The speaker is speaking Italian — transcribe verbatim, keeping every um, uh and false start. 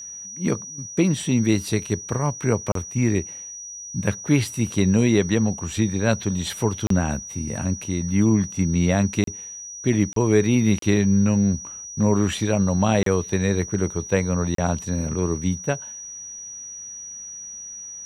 Io penso invece che proprio a partire da questi che noi abbiamo considerato gli sfortunati, anche gli ultimi, anche quelli poverini che non, non riusciranno mai a ottenere quello che ottengono gli altri nella loro vita,